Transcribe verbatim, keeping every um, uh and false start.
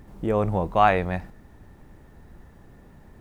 โยนหัวก้อยไหม